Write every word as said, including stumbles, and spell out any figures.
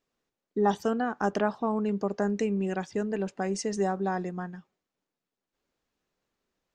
La zona atrajo a una importante inmigración de los países de habla alemana.